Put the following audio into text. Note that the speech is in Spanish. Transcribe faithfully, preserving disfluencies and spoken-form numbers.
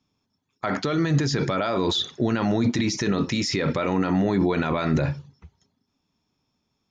Actualmente separados, una muy triste noticia para una muy buena banda.